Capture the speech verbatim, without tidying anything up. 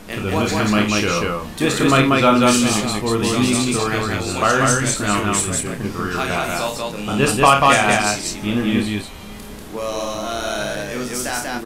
for the Mister Mike Show. Mister Mike was on a mission to explore the unique stories and inspiring personalities from career paths. On this podcast, he interviews. Well, uh, it was a staff.